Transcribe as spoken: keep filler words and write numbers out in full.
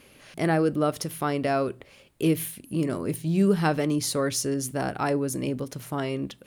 And I would love to find out if, you know, if you have any sources that I wasn't able to find